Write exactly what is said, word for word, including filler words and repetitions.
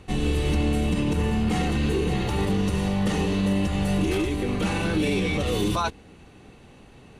You can buy me a boat.